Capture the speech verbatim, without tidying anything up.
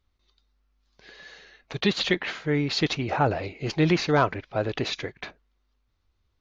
The district-free city Halle is nearly surrounded by the district.